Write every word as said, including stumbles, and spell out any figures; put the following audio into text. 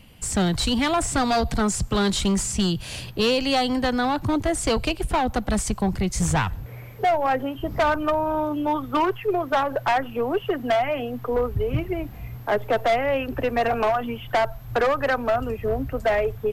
Em relação ao transplante em si, ele ainda não aconteceu. O que que falta para se concretizar? Não, a gente está no, nos últimos ajustes, né? Inclusive, acho que até em primeira mão a gente está programando junto da equipe